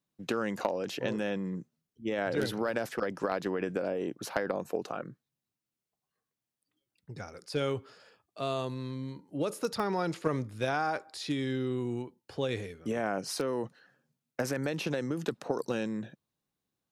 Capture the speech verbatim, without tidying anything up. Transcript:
during college. Well, and then, yeah, it was right after I graduated that I was hired on full time. Got it. So um, what's the timeline from that to Playhaven? Yeah. So as I mentioned, I moved to Portland